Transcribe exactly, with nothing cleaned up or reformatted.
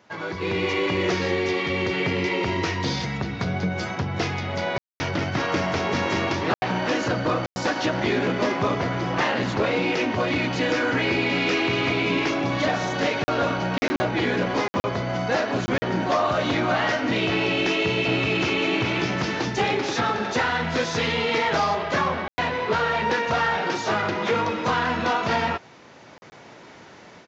There's a book, such a beautiful book, and it's waiting for you to read. Just take a look in the beautiful book that was written for you and me. Take some time to see it all. Don't get blinded by the sun. You'll find love there.